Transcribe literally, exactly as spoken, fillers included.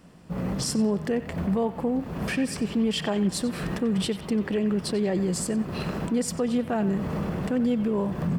smutek wokół wszystkich mieszkańców, tu gdzie w tym kręgu, co ja jestem, niespodziewane. To nie było